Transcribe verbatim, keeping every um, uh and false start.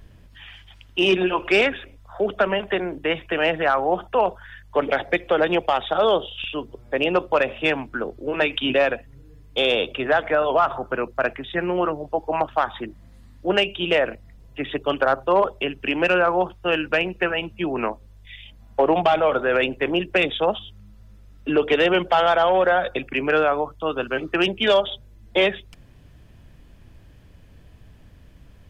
Y lo que es justamente de este mes de agosto, con respecto al año pasado, teniendo, por ejemplo, un alquiler eh, que ya ha quedado bajo, pero para que sean números un poco más fácil, un alquiler que se contrató el primero de agosto del veinte veintiuno por un valor de veinte mil pesos, lo que deben pagar ahora, el primero de agosto del veinte veintidós, es